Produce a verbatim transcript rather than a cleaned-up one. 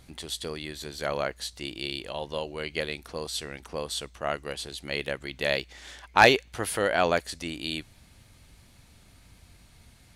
to still use as L X D E, although we're getting closer and closer. Progress is made every day. I prefer L X D E